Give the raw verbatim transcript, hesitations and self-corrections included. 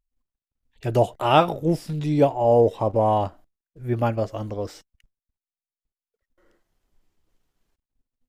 Ja, doch, A rufen die ja auch, aber wir meinen was anderes.